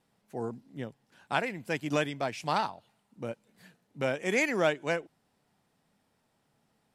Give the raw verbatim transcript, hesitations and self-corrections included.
For, you know, I didn't even think he'd let anybody smile. But, but at any rate, well,